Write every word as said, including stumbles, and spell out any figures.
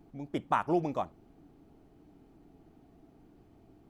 มึงปิดปากลูกมึงก่อน